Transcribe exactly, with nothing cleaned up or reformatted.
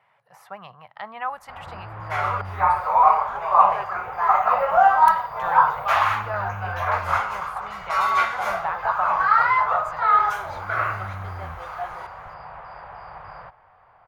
swinging. And you know what's interesting? You can go during the day. You can go, you can swing down and back up one hundred forty thousand.